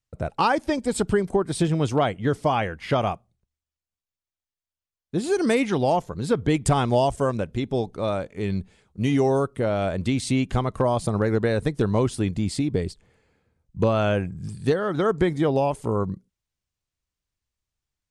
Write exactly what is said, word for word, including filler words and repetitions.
that. I think the Supreme Court decision was right. You're fired. Shut up. This is a major law firm. This is a big-time law firm that people uh, in New York uh, and D C come across on a regular basis. I think they're mostly D C based, but they're they're a big deal law firm.